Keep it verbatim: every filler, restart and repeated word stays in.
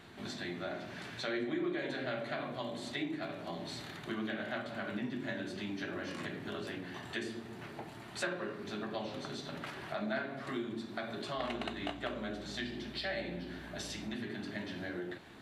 the steam vat. So if we were going to have catapults, steam catapults, we were going to have to have an independent steam generation capability just separate to the propulsion system. And that proved, at the time of the government's decision to change, a significant engineering